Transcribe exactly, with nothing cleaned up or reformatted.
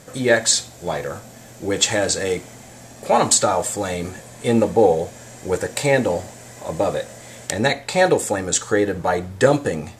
E X lighter, which has a quantum style flame in the bowl with a candle above it. And that candle flame is created by dumping